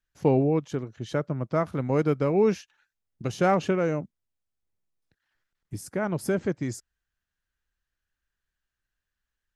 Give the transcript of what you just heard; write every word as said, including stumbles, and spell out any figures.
forward של רכישת המטח למועד הדרוש בשער של היום. עסקה נוספת היא